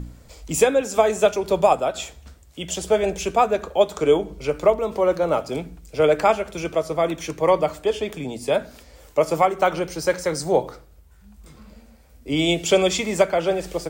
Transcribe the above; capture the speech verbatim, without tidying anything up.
I Semmelweis zaczął to badać i przez pewien przypadek odkrył, że problem polega na tym, że lekarze, którzy pracowali przy porodach w pierwszej klinice, pracowali także przy sekcjach zwłok i przenosili zakażenie z prostaty